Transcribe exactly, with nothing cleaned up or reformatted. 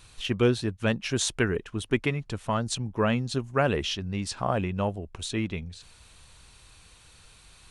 Shiba's adventurous spirit was beginning to find some grains of relish in these highly novel proceedings.